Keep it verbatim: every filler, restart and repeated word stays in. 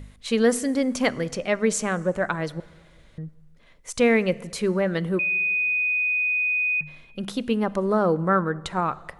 She listened intently to every sound with her eyes staring at the two women who, and keeping up a low, murmured talk.